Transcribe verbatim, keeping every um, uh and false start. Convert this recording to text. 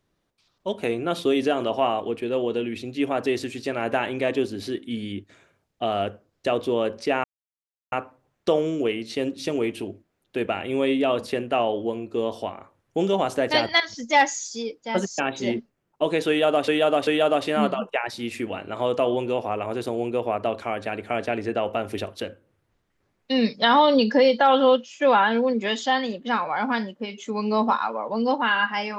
OK，那所以这样的话，我觉得我的旅行计划这一次去加拿大应该就只是以呃叫做加东为先先为主，对吧？因为要先到温哥华，温哥华是在那加，那是加西，加它是西，对，加西。OK，所以要到，所以要到，所以要到，先要到嗯，加西去玩，然后到温哥华，然后再从温哥华到卡尔加里，卡尔加里再到班夫小镇。嗯，然后你可以到时候去玩，如果你觉得山里你不想玩的话，你可以去温哥华玩。温哥华还有。